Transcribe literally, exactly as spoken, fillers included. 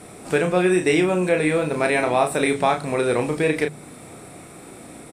பெரும்பகுதி தெய்வங்களையோ இந்த மாதிரியான வாசலையோ பார்க்கும் பொழுது ரொம்ப பேருக்கு